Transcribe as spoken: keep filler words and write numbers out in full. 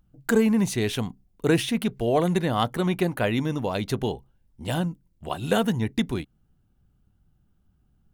ഉക്രെയ്നിന് ശേഷം റഷ്യയ്ക്ക് പോളണ്ടിനെ ആക്രമിക്കാൻ കഴിയുമെന്ന് വായിച്ചപ്പോ ഞാൻ വല്ലാതെ ഞെട്ടിപ്പോയി.